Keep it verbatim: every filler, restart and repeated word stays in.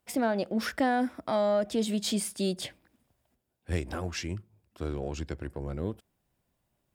Maximálne uška uh, tiež vyčistiť. Hej, na uši, to je dôležité pripomenúť.